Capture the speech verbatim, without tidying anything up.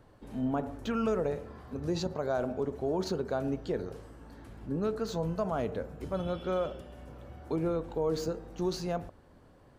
മറ്റുള്ളവരുടെ നിർദ്ദേശപ്രകാരം ഒരു കോഴ്സ് എടുക്കാൻ നിൽക്കരുത്. നിങ്ങൾക്ക് സ്വന്തമായിട്ട് ഇപ്പോൾ നിങ്ങൾക്ക് ഒരു കോഴ്സ് ചൂസ് ചെയ്യാൻ